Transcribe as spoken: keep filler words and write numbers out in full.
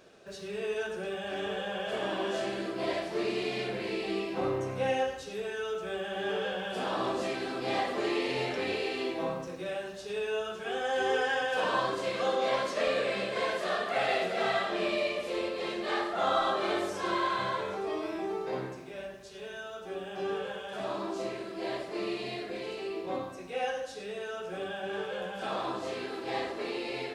Children, don't you get weary. Walk together, children. Don't you get weary. Walk together, children. Don't you get weary. There's a great prayer meeting in that promised land. Walk together, children. Don't you get weary. Walk together, children. Don't you get weary.